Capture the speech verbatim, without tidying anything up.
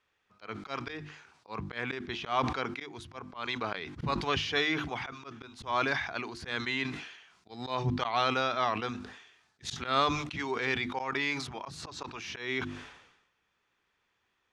तर्क कर दे और पहले पेशाब करके उस पर पानी बहाए। फतवा शेख मोहम्मद बिन सालेह अल उसैमीन वल्लाहु तआला आलम। इस्लाम क्यू ए रिकॉर्डिंग्स मुअस्ससतुश शेख